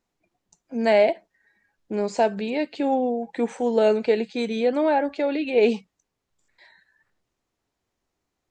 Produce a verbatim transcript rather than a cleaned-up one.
Né? Não sabia que o, que o fulano que ele queria não era o que eu liguei.